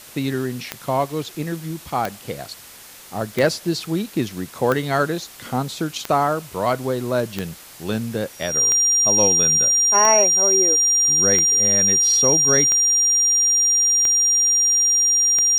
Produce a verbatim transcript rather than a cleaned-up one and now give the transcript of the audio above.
Theater in Chicago's interview podcast. Our guest this week is recording artist, concert star, Broadway legend, Linda Eder. Hello, Linda. Hi, how are you? Great, and it's so great